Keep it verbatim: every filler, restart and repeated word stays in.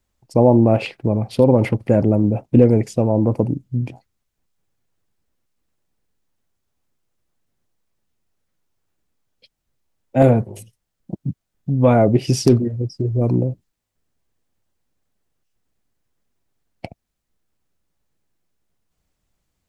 Zamanla aşıktı bana. Sonradan çok değerlendi. Bilemedik zamanda tabii. Evet. Bayağı bir hissediyorum ben de.